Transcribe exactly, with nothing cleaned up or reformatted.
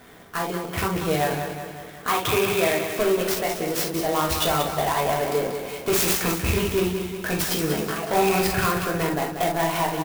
I didn't come here. I came here fully expecting this would be the last job that I ever did. This is completely consuming. I almost can't remember ever having